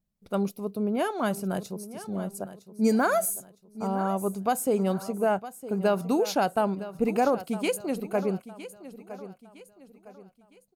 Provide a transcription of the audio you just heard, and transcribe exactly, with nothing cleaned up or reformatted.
Потому что вот у меня Мася начал стесняться. Не нас, а вот в бассейне он всегда, когда в душе, а там перегородки есть между кабинками?